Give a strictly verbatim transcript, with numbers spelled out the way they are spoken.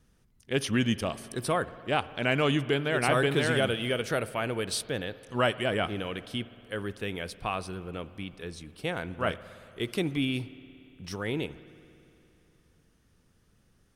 It's really tough. It's hard. Yeah, and I know you've been there, it's and I've been there. It's hard because you got to you got to try to find a way to spin it. Right. Yeah. Yeah. You know, to keep everything as positive and upbeat as you can. Right. It can be draining.